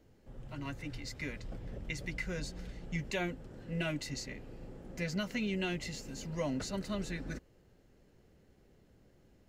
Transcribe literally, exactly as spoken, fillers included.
and I think it's good, is because you don't notice it. There's nothing you notice that's wrong. Sometimes with